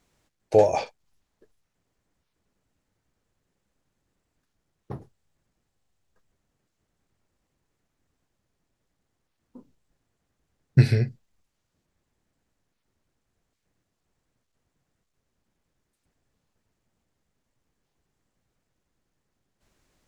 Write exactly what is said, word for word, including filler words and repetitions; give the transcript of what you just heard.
Boah. Mhm.